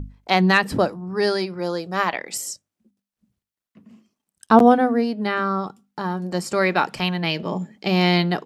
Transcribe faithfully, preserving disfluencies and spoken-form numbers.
And that's what really, really matters. I want to read now um, the story about Cain and Abel. And